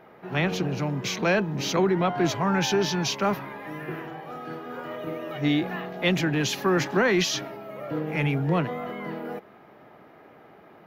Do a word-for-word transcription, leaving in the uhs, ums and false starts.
Lance in his own sled and sewed him up his harnesses and stuff. He entered his first race, and he won it.